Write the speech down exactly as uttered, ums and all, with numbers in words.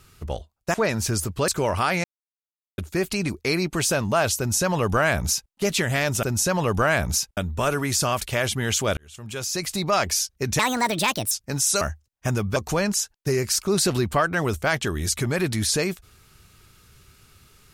That Quince is the place to score high-end at fifty to eighty percent less than similar brands. Get your hands on similar brands on buttery soft cashmere sweaters from just sixty bucks, Italian leather jackets, and so on. And the Quince, they exclusively partner with factories committed to safe